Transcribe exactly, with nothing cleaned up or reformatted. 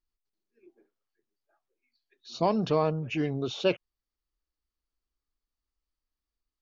Sometime during the second